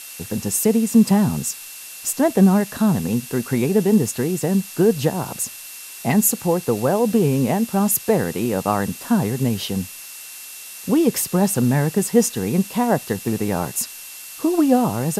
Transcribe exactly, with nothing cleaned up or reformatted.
into cities and towns, strengthen our economy through creative industries and good jobs, and support the well-being and prosperity of our entire nation. We express America's history and character through the arts, who we are as a